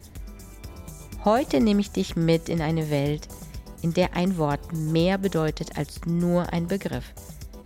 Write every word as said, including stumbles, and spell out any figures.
Heute nehme ich dich mit in eine Welt, in der ein Wort mehr bedeutet als nur ein Begriff.